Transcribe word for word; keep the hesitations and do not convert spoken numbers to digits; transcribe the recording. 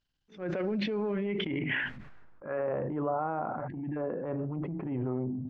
Mas algum dia eu vou vir aqui. É, e lá a comida é muito incrível.